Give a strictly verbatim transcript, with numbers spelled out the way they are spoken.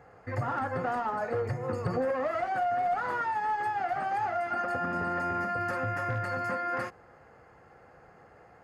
பார்த்தாளே ஓ